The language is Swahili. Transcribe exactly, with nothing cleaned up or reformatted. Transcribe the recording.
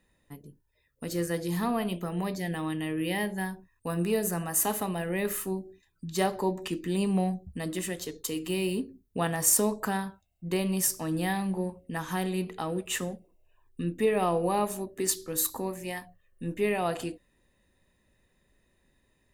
Wachezaji hawa ni pamoja na wanariadha wa mbio za masafa marefu Jacob Kiplimo na Joshua Cheptegei, wanasoka Dennis Onyango na Khalid Aucho, mpira wa wavu Peace Proscovia, mpira wa